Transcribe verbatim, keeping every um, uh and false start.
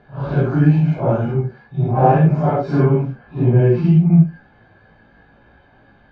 nach der Kirchenspaltung in beiden Fraktionen, den Melkiten